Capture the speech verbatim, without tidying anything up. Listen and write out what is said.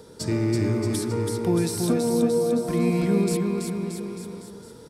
Seus, pois sóbrios